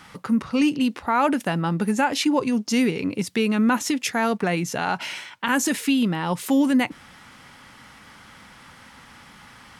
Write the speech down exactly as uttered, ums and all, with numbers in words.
completely proud of their mum, because actually what you're doing is being a massive trailblazer as a female for the next